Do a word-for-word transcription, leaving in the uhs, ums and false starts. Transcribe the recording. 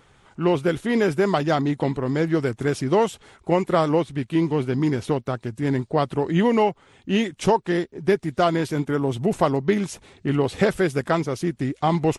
Los Delfines de Miami con promedio de tres y dos contra los Vikingos de Minnesota que tienen cuatro y uno, y choque de titanes entre los Buffalo Bills y los Jefes de Kansas City, ambos